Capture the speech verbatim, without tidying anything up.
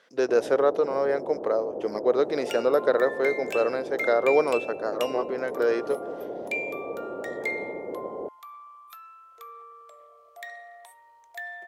Desde hace rato no lo habían comprado. Yo me acuerdo que iniciando la carrera fue que compraron ese carro, bueno, lo sacaron más bien al crédito.